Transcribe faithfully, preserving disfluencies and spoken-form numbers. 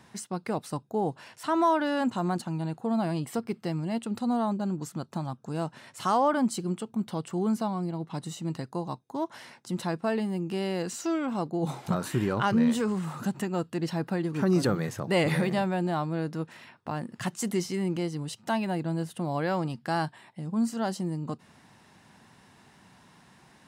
수밖에 없었고 삼월은 다만 작년에 코로나 영향이 있었기 때문에 좀 턴어라운드하는 모습 나타났고요. 사월은 지금 조금 더 좋은 상황이라고 봐주시면 될 것 같고 지금 잘 팔리는 게 술하고 아, 술이요? 안주 네. 같은 것들이 잘 팔리고 편의점에서. 네, 네. 왜냐하면은 아무래도 같이 드시는 게 뭐 식당이나 이런 데서 좀 어려우니까 혼술하시는 것